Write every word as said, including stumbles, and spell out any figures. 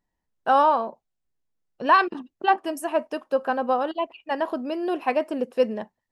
اه. لا مش بقولك تمسح التيك توك، انا بقولك احنا ناخد منه الحاجات اللي تفيدنا.